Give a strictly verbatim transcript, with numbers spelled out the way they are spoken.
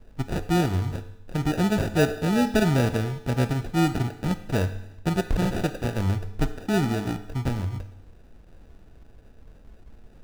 Its feeling can be understood only by matter that it includes an actor and a passive element peculiarly combined.